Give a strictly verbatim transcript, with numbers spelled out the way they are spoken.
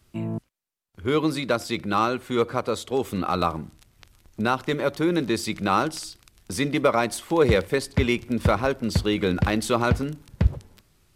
Hören Sie das Signal für Katastrophenalarm. Nach dem Ertönen des Signals sind die bereits vorher festgelegten Verhaltensregeln einzuhalten